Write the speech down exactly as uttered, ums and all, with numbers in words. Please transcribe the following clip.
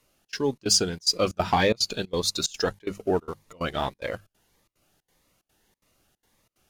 cultural dissonance of the highest and most destructive order going on there.